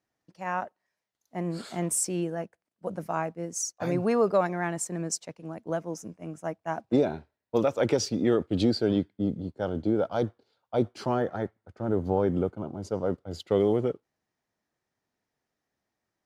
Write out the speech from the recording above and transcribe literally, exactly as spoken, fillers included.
out and and see like what the vibe is. I mean, we were going around a cinemas checking like levels and things like that. Yeah. Well, that's, I guess you're a producer and you, you, you got to do that. I, I try, I, I try to avoid looking at myself. I, I struggle with it.